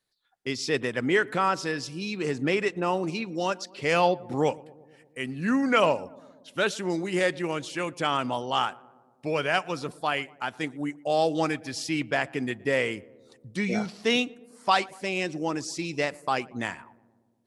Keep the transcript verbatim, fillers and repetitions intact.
It said that Amir Khan says he has made it known he wants Kell Brook. And you know, especially when we had you on Showtime a lot, boy, that was a fight I think we all wanted to see back in the day. Do yeah. you think fight fans want to see that fight now?